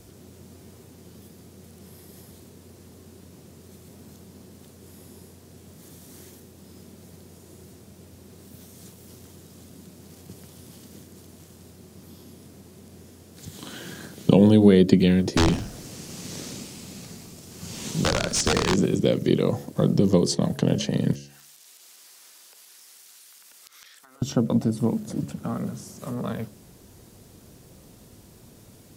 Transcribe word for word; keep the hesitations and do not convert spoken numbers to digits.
The only way to guarantee what I say is, is that veto or the vote's not going to change. I'm not sure about this vote, to be honest. I'm like,